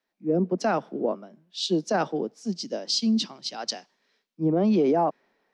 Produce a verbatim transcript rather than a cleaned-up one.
原不在乎我们，是在乎自己的心肠狭窄。你们也要